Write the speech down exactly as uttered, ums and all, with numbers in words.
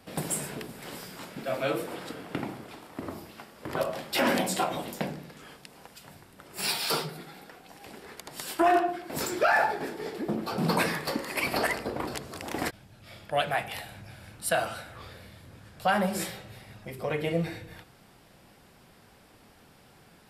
Don't move. No, cameraman, stop moving. Run! Right, mate. So, plan is, we've got to get him